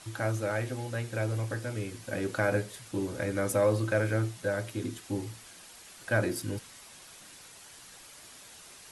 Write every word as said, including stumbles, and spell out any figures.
casar e já vão dar entrada no apartamento. Aí o cara, tipo, aí nas aulas o cara já dá aquele, tipo, cara, isso não